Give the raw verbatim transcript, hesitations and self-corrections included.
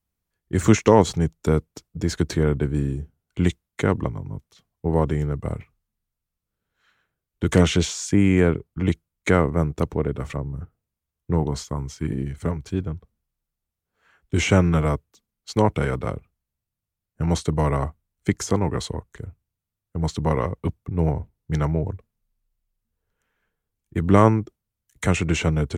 I första avsnittet diskuterade vi lycka bland annat och vad det innebär. Du kanske ser lycka vänta på dig där framme, någonstans i framtiden. Du känner att snart är jag där. Jag måste bara fixa några saker. Jag måste bara uppnå mina mål. Ibland kanske du känner ett